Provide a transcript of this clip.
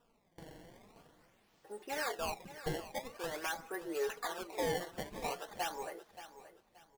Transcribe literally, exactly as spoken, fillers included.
Computer adopts been typically a mass-produced and recorded system of assembly.